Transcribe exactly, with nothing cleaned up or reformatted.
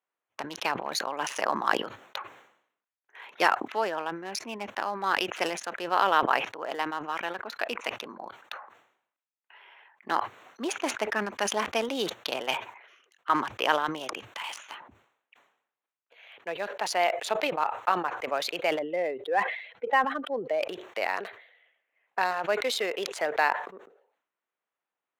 Että mikä voisi olla se oma juttu. Ja voi olla myös niin, että oma itselle sopiva ala vaihtuu elämän varrella, koska itsekin muuttuu. No, mistä sitten kannattaisi lähteä liikkeelle ammattialaa mietittäessä? No jotta se sopiva ammatti voisi itselle löytyä, pitää vähän tuntea itseään. Ää, voi kysyä itseltä,